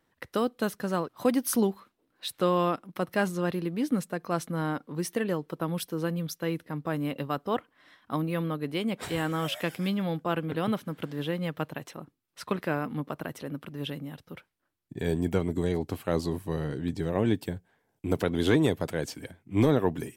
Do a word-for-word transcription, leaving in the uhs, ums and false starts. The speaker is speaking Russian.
Кто-то сказал, ходит слух, что подкаст «Заварили бизнес» так классно выстрелил, потому что за ним стоит компания «Эватор», а у нее много денег, и она уж как минимум пару миллионов на продвижение потратила. Сколько мы потратили на продвижение, Артур? Я недавно говорил эту фразу в видеоролике. На продвижение потратили ноль рублей.